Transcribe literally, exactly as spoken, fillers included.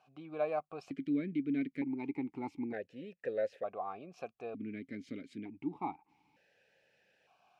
di wilayah Persekutuan dibenarkan mengadakan kelas mengaji, kelas fardu ain serta menunaikan solat sunat duha.